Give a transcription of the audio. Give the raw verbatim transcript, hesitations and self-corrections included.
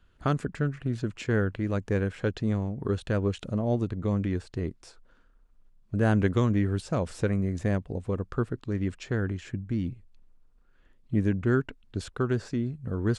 Confraternities of charity like that of Châtillon were established on all the de Gondi estates, Madame de Gondi herself setting the example of what a perfect lady of charity should be. Neither dirt, discourtesy, nor risk